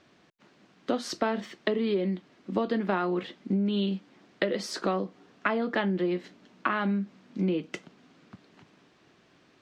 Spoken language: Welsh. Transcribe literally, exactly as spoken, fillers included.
Dosbarth yr un fod yn fawr ni yr ysgol ail ganrif am nid.